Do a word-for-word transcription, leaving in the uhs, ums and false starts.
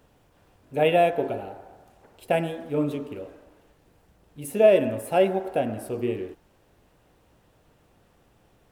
ガリラヤ湖から北によんじゅっキロ、イスラエルの最北端にそびえる